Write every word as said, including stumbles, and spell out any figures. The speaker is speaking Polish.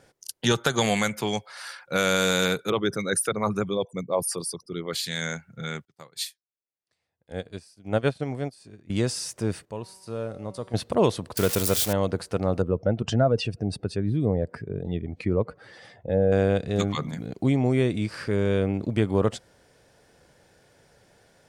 I od tego momentu e, robię ten external development outsource, o który właśnie e, pytałeś. Nawiasem mówiąc, jest w Polsce no, całkiem sporo osób, które też zaczynają od external developmentu, czy nawet się w tym specjalizują, jak nie wiem, Qlog. Dokładnie. Ujmuje ich ubiegłoroczny